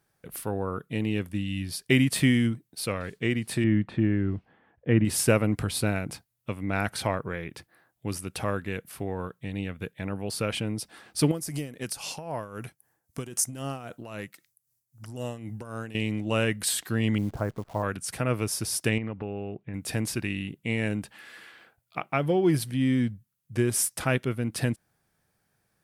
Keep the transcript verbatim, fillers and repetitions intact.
for any of these eighty-two, sorry, eighty-two to eighty-seven percent of max heart rate was the target for any of the interval sessions. So once again, it's hard, but it's not like lung burning, leg screaming type of hard. It's kind of a sustainable intensity. And I've always viewed this type of intensity